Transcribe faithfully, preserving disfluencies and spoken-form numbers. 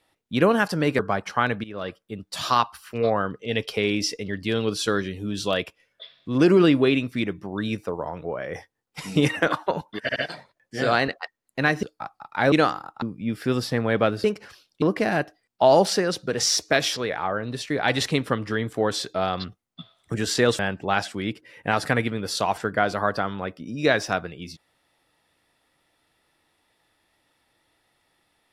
you don't have to make it by trying to be like in top form in a case and you're dealing with a surgeon who's like literally waiting for you to breathe the wrong way, you know? Yeah. yeah. So, and, and I think, I, you know, you feel the same way about this. I think you look at all sales, but especially our industry. I just came from Dreamforce, um, which was sales event last week. And I was kind of giving the software guys a hard time. I'm like, you guys have an easy